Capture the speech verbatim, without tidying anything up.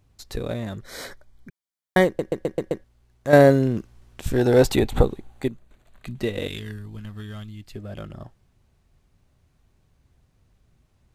It's two A M And for the rest of you, it's probably good, good day, or whenever you're on YouTube, I don't know.